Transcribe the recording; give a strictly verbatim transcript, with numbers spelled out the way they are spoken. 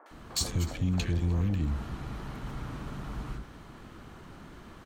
Tapping getting ready.